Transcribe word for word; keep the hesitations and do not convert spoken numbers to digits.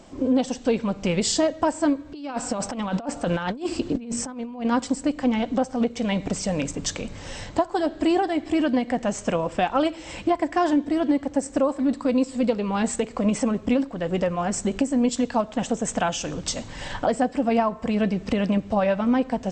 nešto što ih motiviše, pa sam i ja se oslanjala dosta na njih i sami moj način slikanja dosta liči na impresionistički. Tako da priroda i prirodne katastrofe, ali ja kad kažem prirodne katastrofe, ljudi koji nisu vidjeli moje slike, koji nisu imali priliku da vide moje slike, zamišljali kao nešto zastrašujuće. Ali zapravo ja u prirodi i prirodnim pojavama i katastrofama